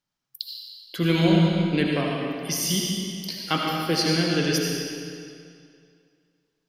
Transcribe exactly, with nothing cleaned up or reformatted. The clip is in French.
Tout le monde n'est pas, ici, un professionnel de l'esthétique.